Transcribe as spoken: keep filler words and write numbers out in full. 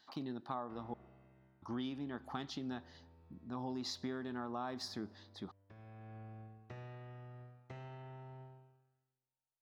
walking in the power of the Holy Spirit, grieving or quenching the, the Holy Spirit in our lives through, through